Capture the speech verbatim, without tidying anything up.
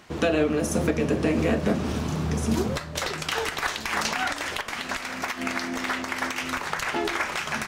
Beleöm lesz a Fekete-tengerbe. Köszönöm.